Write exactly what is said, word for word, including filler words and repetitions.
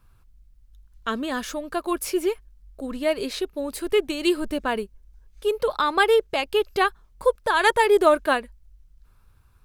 আমি আশঙ্কা করছি যে কুরিয়ার এসে পৌঁছতে দেরি হতে পারে, কিন্তু আমার এই প্যাকেটটা খুব তাড়াতাড়ি দরকার।